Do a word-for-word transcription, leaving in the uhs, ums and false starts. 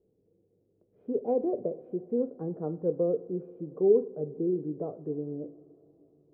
She added that she feels uncomfortable if she goes a day without doing it.